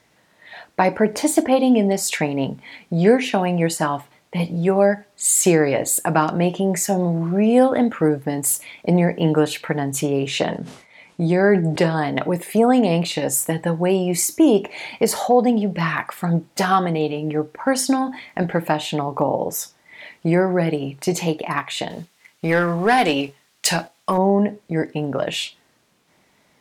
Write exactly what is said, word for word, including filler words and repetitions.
By participating in this training, you're showing yourself that you're serious about making some real improvements in your English pronunciation. You're done with feeling anxious that the way you speak is holding you back from dominating your personal and professional goals. You're ready to take action. You're ready to own your English.